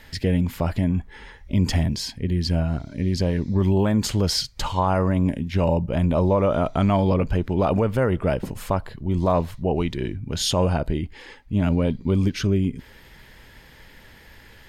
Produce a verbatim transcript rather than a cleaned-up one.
It's getting fucking intense. It is a it is a relentless, tiring job, and a lot of I know a lot of people. Like, we're very grateful. Fuck, we love what we do. We're so happy. You know, we're we're literally.